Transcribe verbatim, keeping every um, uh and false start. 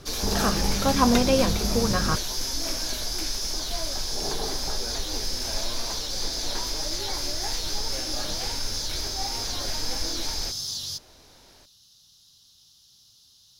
ค่ะก็ทำไม่ได้อย่างที่พูดนะคะ